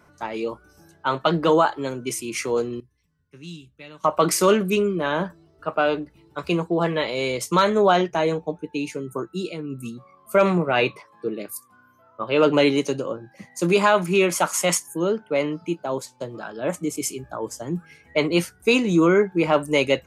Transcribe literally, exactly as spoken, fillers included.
tayo. Ang paggawa ng decision tree. Pero kapag solving na, kapag ang kinukuha na is manual tayong computation for E M V from right to left. Okay, wag malilito doon. So we have here successful twenty thousand dollars. This is in thousand. And if failure, we have negative